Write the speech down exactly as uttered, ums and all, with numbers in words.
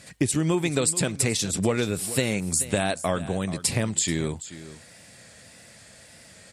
It's removing those temptations. What are the things that are going to tempt you